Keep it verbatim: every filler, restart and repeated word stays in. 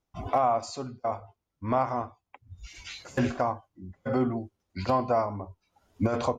Ah! soldats, marins, celtas, gabelous, gendarmes, notre